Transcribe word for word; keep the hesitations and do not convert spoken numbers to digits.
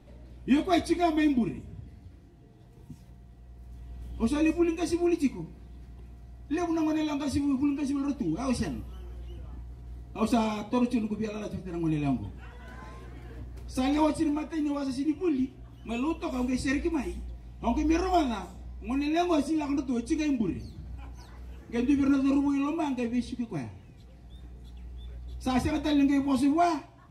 Yo kwa chinga maimburi. Osali buling kasi buli chiko. Le unang ngonelang kasi buling kasi berotu. Ausan. Ausa toruchun ko biala la chutera ngonelango. Sale wacin mata ni wasa sini buli. Meluto ka ngai seriki mai. Ngai meromana. Ngonelango sila kono tu chinga imburi. Ngai tu berna rumu iloma ngai besuki kwa. Sa sa ta lengai posiwa.